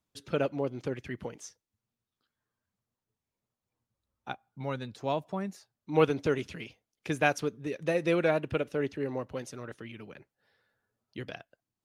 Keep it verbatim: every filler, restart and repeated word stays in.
put up more than thirty-three points? Uh, more than twelve points? More than thirty-three. Because that's what the, they, they would have had to put up thirty-three or more points in order for you to win your bet.